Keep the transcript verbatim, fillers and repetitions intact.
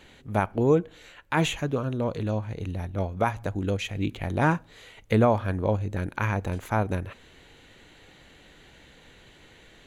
و قل اشهد ان لا اله الا الله وحده لا شریک له الها واحدا احدا فردا